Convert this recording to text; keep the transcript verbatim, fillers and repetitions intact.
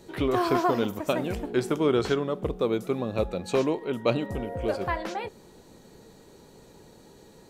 Closet no, con el baño. Este podría ser un apartamento en Manhattan, solo el baño con el closet. Totalmente.